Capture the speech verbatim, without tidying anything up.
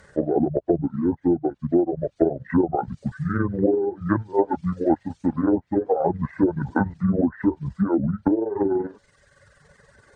على مقام الرئاسة باعتباره مقام جامع لكليين، وينأى بمؤسسة الرئاسة عن الشأن الحزبي والشأن الفئوي.